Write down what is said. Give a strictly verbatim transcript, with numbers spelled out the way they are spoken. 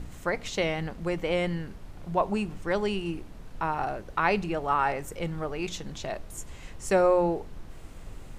friction within what we really uh, idealize in relationships. So